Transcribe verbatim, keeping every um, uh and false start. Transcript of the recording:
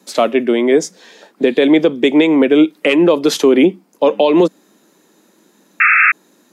started doing is they tell me the beginning, middle, end of the story, or almost